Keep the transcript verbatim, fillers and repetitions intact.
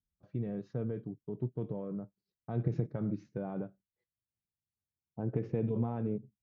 alla fine serve tutto, tutto torna, anche se cambi strada, anche se domani...